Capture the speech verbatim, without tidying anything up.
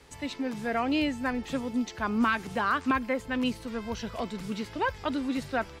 Jesteśmy w Weronie, jest z nami przewodniczka Magda. Magda jest na miejscu we Włoszech od dwudziestu lat. Od dwudziestu lat